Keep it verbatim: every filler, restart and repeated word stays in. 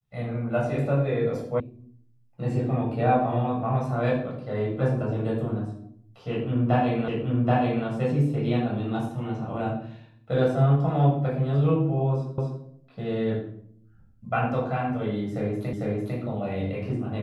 en las fiestas de los pueblos, decir como que ah, vamos, vamos a ver porque hay presentación de tunas. Que mm, dale, no, que, mm, dale, no sé si serían las mismas tunas ahora, pero son como pequeños grupos que van tocando y se visten, se visten como de X manera.